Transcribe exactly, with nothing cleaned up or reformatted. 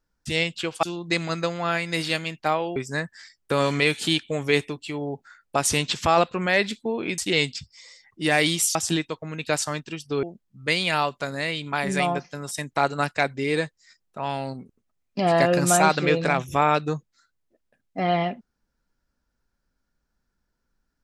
paciente eu faço demanda uma energia mental, né? Então eu meio que converto o que o paciente fala para o médico e o paciente. E aí isso facilita a comunicação entre os dois, bem alta, né? E mais ainda Nossa, estando sentado na cadeira, então fica é, eu cansado, meio imagino. travado. É,